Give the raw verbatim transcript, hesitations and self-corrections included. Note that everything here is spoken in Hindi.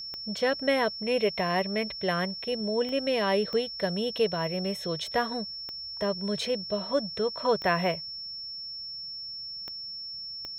जब मैं अपने रिटायरमेंट प्लान के मूल्य में आई हुई कमी के बारे में सोचता हूँ तब मुझे बहुत दुख होता है।